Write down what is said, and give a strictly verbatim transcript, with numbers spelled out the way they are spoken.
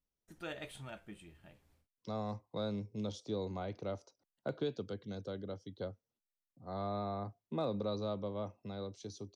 To je action er pé gé, hej. No, len na štýl Minecraft. Ako je to pekné, tá grafika. A má dobrá zábava, najlepšie sú